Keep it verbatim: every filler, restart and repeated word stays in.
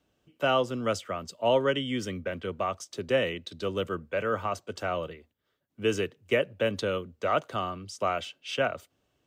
eight thousand restaurants already using BentoBox today to deliver better hospitality. Visit getbento dot com slash chef